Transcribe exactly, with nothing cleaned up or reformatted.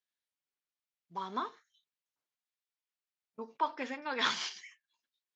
만화? 욕밖에 생각이 안